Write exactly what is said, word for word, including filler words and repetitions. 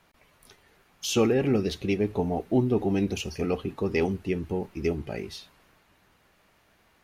Soler lo describe como "un documento sociológico de un tiempo y de un país".